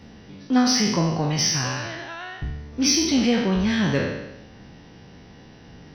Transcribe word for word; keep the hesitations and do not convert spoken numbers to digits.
Não sei como começar. Me sinto envergonhada.